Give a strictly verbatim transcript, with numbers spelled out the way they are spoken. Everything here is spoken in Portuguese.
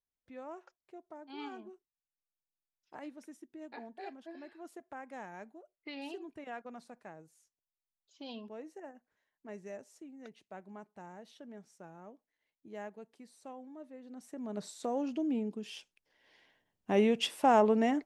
Pior que eu pago Hum, água. Aí você se pergunta, "Ué, mas como é que você paga água se sim, não tem água na sua casa?" sim. Pois é, mas é assim, né? A gente paga uma taxa mensal e água aqui só uma vez na semana, só os domingos. Aí eu te falo, né?